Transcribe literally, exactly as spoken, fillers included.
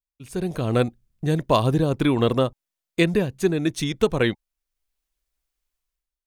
മത്സരം കാണാൻ ഞാൻ പാതിരാത്രി ഉണർന്നാ എന്റെ അച്ഛൻ എന്നെ ചീത്ത പറയും.